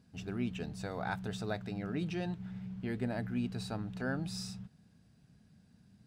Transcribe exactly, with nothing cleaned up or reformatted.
the region. So after selecting your region, you're gonna agree to some terms.